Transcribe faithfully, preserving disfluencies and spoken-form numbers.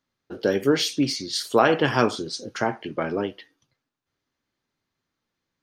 Diverse species fly to houses attracted by light.